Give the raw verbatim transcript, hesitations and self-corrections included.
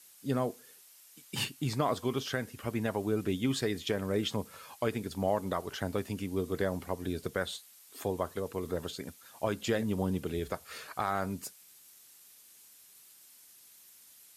you know, he's not as good as Trent. He probably never will be. You say it's generational. I think it's more than that with Trent. I think he will go down probably as the best fullback Liverpool have ever seen. I genuinely believe that. And